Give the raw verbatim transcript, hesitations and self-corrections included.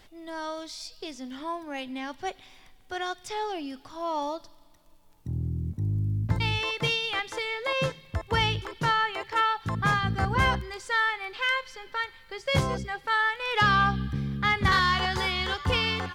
No, she isn't home right now, but but I'll tell her you called. Maybe I'm silly, waiting for your call. I'll go out in the sun and have some fun, 'cause this is no fun at all. I'm not a little kid.